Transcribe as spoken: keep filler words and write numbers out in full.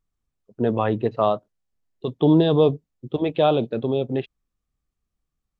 अपने भाई के साथ। तो तुमने अब अब तुम्हें क्या लगता है, तुम्हें अपने